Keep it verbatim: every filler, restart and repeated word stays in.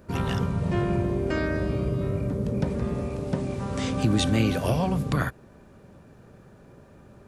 He was made all of bark.